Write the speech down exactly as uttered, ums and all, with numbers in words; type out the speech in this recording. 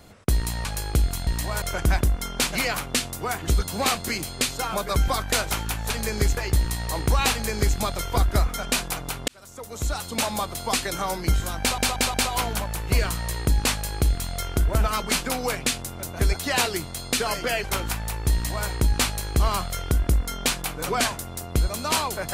Yeah, Mister Grumpy, motherfuckers. Sitting in this day, I'm riding in this motherfucker. So what's up to my motherfucking homies? Yeah, well, how we do it? Killing Cali, y'all baby. Uh, well, let them know.